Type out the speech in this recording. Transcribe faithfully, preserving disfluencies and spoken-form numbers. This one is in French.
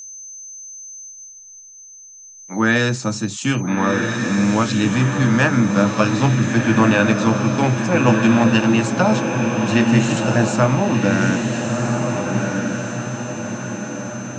Ouais, ça c'est sûr. Moi, moi je l'ai vécu même. Ben, par exemple, je vais te donner un exemple concret. Lors de mon dernier stage, je l'ai fait juste récemment. Ben,